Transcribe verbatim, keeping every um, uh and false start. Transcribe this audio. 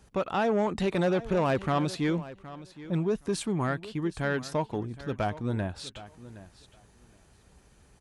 But I won't take another pill, I promise you. And with this remark, he retired sulkily to the back of the nest.